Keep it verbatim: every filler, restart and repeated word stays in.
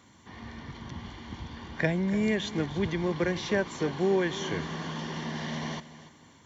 конечно будем обращаться больше